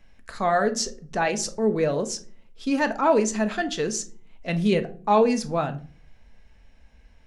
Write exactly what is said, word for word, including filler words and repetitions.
Cards, dice, or wheels, he had always had hunches, and he had always won.